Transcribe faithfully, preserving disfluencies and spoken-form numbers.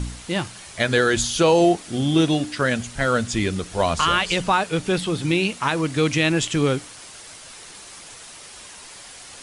Yeah. And there is so little transparency in the process. I, if I if this was me, I would go, Janice, to a